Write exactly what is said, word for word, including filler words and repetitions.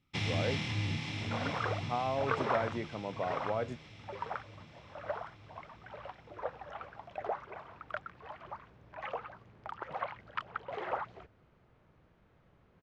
right? How did the idea come about? Why did...